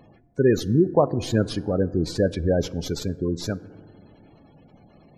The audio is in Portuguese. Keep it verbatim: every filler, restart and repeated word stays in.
três mil quatrocentos e quarenta e sete reais e sessenta e oito centavos.